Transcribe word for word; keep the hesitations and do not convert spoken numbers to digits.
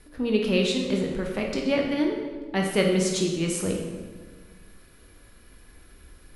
Communication isn't perfected yet, then? I said mischievously.